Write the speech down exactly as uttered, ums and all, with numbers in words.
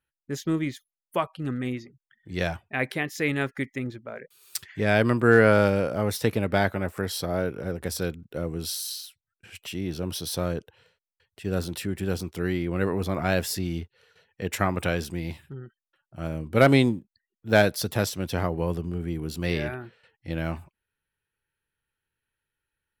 This movie's fucking amazing. Yeah. I can't say enough good things about it. Yeah, I remember uh, I was taken aback when I first saw it. Like I said, I was, geez, I must have saw it two thousand two, two thousand three. Whenever it was on I F C, it traumatized me. Mm. Uh, but I mean, that's a testament to how well the movie was made, yeah. you know?